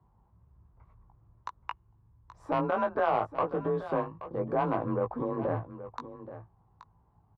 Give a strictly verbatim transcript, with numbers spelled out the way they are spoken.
Sandana da a ɔtɔ do nson yɛ Ghana Mmarakunyinda.